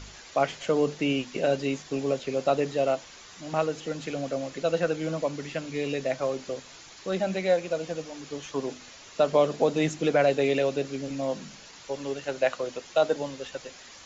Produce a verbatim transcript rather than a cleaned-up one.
পার্শ্ববর্তী যে স্কুলগুলো ছিল তাদের যারা ভালো স্টুডেন্ট ছিল মোটামুটি, তাদের সাথে বিভিন্ন কম্পিটিশন গেলে দেখা হইতো। তো ওইখান থেকে আর কি তাদের সাথে বন্ধুত্ব শুরু। তারপর ওদের স্কুলে বেড়াইতে গেলে ওদের বিভিন্ন বন্ধুদের সাথে দেখা হইতো, তাদের বন্ধুদের সাথে